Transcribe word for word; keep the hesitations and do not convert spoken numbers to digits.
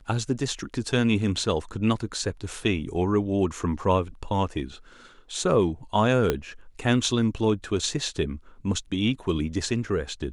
As the district attorney himself could not accept a fee or reward from private parties, so, I urge, counsel employed to assist him must be equally disinterested.